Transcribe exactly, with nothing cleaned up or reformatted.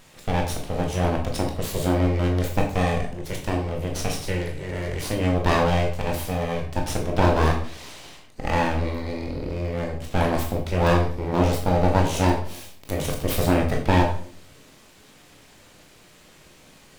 która przeprowadziła na początku sezonu, no niestety gdzieś tam w większości się nie udało i teraz ta przebudowa, która nastąpiła, może spowodować, że w tym sezonie T P